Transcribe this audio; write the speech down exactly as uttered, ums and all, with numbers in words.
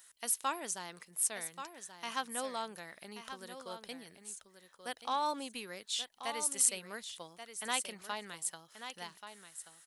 As far as I am concerned, I, as I, am I have concerned, no longer any political no longer opinions. Any political Let opinions. all me be rich, Let that is to say mirthful, and I confine myself and I to that. Myself